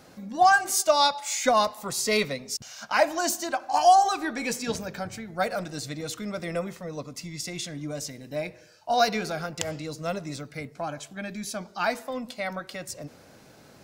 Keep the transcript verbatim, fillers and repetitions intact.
One-stop shop for savings. I've listed all of your biggest deals in the country right under this video screen, whether you know me from your local T V station or U S A Today. All I do is I hunt down deals. None of these are paid products. We're going to do some iPhone camera kits and